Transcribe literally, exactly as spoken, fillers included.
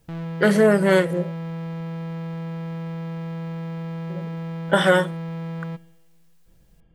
Ujú, ujú, ujú. Ajá.